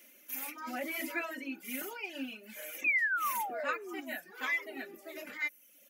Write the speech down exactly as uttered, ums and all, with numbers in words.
What is Rosie doing? Talk to him. Talk to him.